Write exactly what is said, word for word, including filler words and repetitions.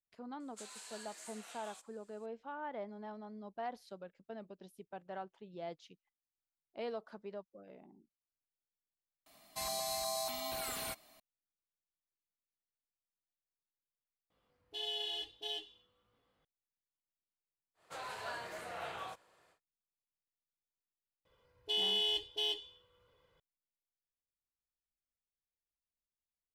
che è un anno che tu stai là a pensare a quello che vuoi fare, non è un anno perso perché poi ne potresti perdere altri dieci. E io l'ho capito poi. Eh.